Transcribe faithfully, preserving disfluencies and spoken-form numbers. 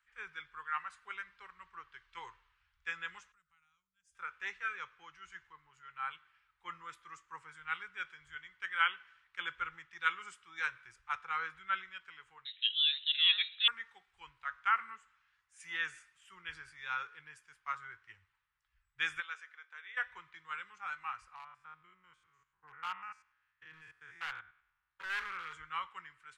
Desde el programa Escuela Entorno Protector tenemos preparada una estrategia de apoyo psicoemocional con nuestros profesionales de atención integral que le permitirá a los estudiantes, a través de una línea telefónica contactarnos si es su necesidad en este espacio de tiempo. Desde la Secretaría continuaremos además avanzando en nuestros programas, en especial todo lo relacionado con infraestructura